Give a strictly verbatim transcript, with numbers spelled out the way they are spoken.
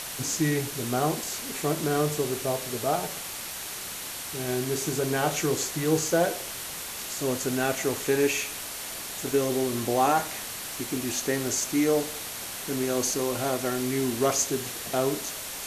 You can see the mounts, the front mounts over top of the back. And this is a natural steel set, so it's a natural finish. It's available in black. You can do stainless steel. And we also have our new rusted out